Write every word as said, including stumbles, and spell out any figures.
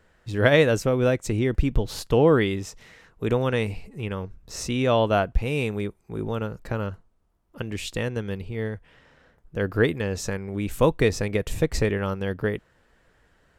Right? That's why we like to hear people's stories. We don't want to, you know, see all that pain. We we want to kind of understand them and hear their greatness, and we focus and get fixated on their great.